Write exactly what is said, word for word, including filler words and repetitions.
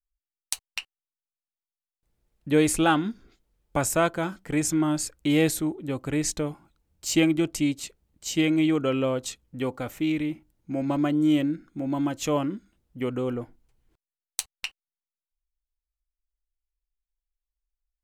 Jo-Islam, Pasaka, Krismas, Yesu, Jokristo, Chieng' Jotich, Chieng' Yudo Loch Jo-Kafiri, Muma Manyien, Muma Machon, Jodolo.